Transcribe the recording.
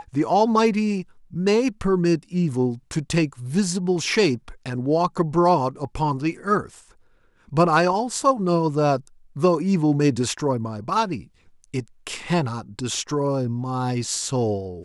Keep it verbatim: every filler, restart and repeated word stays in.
The Almighty may permit evil to take visible shape and walk abroad upon the earth. But I also know that though evil may destroy my body, it cannot destroy my soul.